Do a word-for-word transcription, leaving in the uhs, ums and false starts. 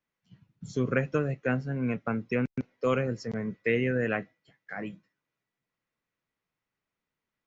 Sus restos descansan en el Panteón de Actores del Cementerio de la Chacarita.